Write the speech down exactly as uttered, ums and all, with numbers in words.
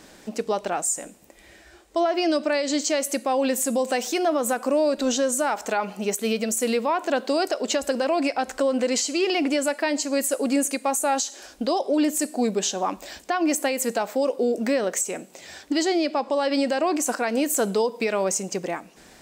теплотрассы. Половину проезжей части по улице Балтахинова закроют уже завтра. Если едем с элеватора, то это участок дороги от Каландаришвили, где заканчивается Удинский пассаж, до улицы Куйбышева, там, где стоит светофор у Galaxy. Движение по половине дороги сохранится до первого сентября.